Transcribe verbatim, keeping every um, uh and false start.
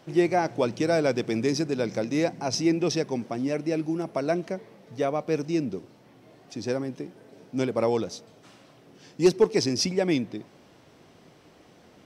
Llega a cualquiera de las dependencias de la alcaldía haciéndose acompañar de alguna palanca, ya va perdiendo. Sinceramente, no le para bolas. Y es porque sencillamente